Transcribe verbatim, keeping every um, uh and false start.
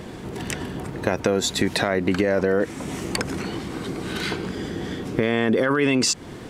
Got those two tied together. And everything's